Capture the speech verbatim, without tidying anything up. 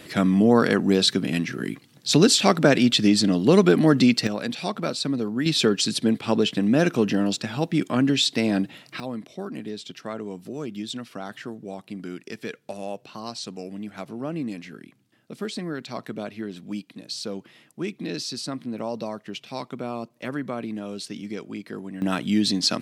become more at risk of injury. So let's talk about each of these in a little bit more detail and talk about some of the research that's been published in medical journals to help you understand how important it is to try to avoid using a fracture walking boot if at all possible when you have a running injury. The first thing we're going to talk about here is weakness. So weakness is something that all doctors talk about. Everybody knows that you get weaker when you're not using something.